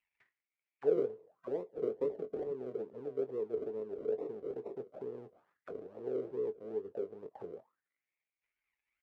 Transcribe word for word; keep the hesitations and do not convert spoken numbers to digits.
Anyway, that is basically I need an individual living under Section six fifteen of the Ontario Authority of Government Tool.